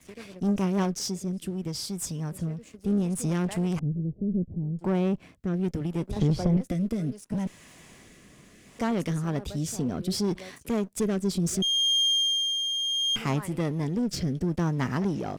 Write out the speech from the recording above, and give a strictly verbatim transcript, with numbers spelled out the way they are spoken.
应该要事先注意的事情啊，从低年级要注意孩子的生活常规到阅读力的提升等等。那刚刚有一个很好的提醒哦，就是在接到咨询师孩子的能力程度到哪里哦，